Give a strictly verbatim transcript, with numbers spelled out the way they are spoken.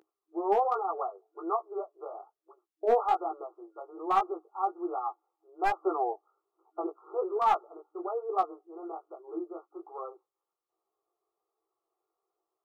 We're all on our way. We're not yet there. We all have our message, but He loves us as we are, mess and all. And it's His love, and it's the way He loves us in and us that leads us to growth